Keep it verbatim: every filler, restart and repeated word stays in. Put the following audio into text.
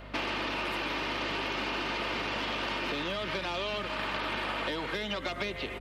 Señor senador Eugenio Capeche.